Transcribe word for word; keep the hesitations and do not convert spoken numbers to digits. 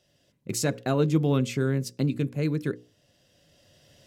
Accept eligible insurance, and you can pay with your